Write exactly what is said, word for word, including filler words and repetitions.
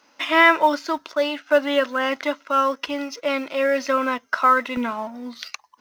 Graham also played for the Atlanta Falcons and Arizona Cardinals.